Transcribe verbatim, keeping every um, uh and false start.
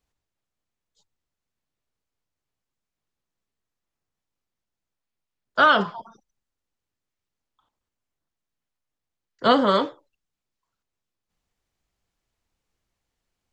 Ah, aham.